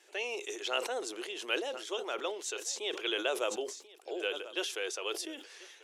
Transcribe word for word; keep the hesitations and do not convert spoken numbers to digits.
J'entends du bruit, je me lève, je vois que ma blonde se tient après le lavabo. Oh, là, là, je fais, ça va-tu?